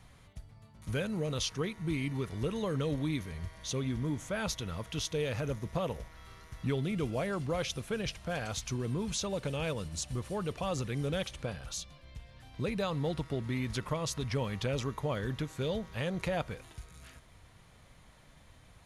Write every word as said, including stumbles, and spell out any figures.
Then run a straight bead with little or no weaving so you move fast enough to stay ahead of the puddle. You'll need to wire brush the finished pass to remove silicone islands before depositing the next pass. Lay down multiple beads across the joint as required to fill and cap it.